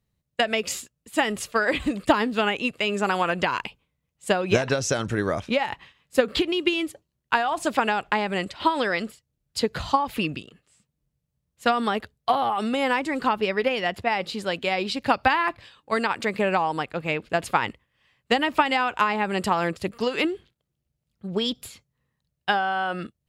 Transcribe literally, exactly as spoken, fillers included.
that makes sense for times when I eat things and I want to die. So yeah. That does sound pretty rough. Yeah. So kidney beans. I also found out I have an intolerance to coffee beans. So I'm like, oh man, I drink coffee every day. That's bad. She's like, yeah, you should cut back or not drink it at all. I'm like, okay, that's fine. Then I find out I have an intolerance to gluten, wheat, um,